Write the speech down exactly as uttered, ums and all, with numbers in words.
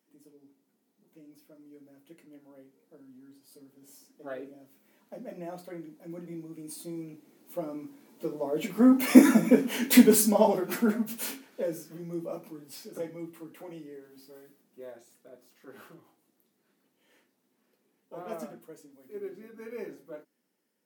these little things from U M F to commemorate our years of service at right. U M F. I'm, I'm now starting to, I'm going to be moving soon from the large group to the smaller group as we move upwards, as I move toward twenty years, right? Yes, that's true. Well, that's uh, a depressing way to it, it, it is, but